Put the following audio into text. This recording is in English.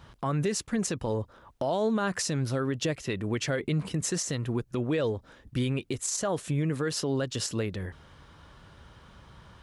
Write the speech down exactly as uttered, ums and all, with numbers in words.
On this principle, all maxims are rejected which are inconsistent with the will being itself universal legislator.